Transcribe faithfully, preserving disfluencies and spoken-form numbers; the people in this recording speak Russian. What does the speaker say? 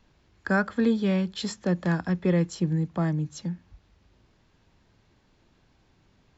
Как влияет частота оперативной памяти?